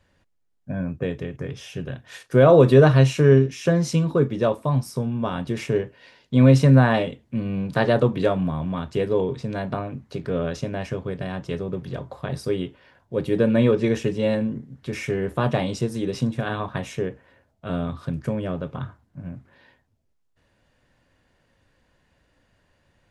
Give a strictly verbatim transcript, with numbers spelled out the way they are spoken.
嗯，对对对，是的，主要我觉得还是身心会比较放松吧，就是因为现在嗯大家都比较忙嘛，节奏现在当这个现代社会大家节奏都比较快，所以我觉得能有这个时间，就是发展一些自己的兴趣爱好，还是呃很重要的吧。嗯